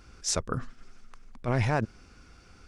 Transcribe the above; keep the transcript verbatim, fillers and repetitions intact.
supper. But I had